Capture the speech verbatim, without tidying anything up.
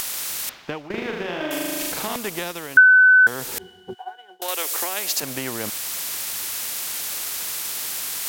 that we have then come together in the body and blood of Christ and be reminded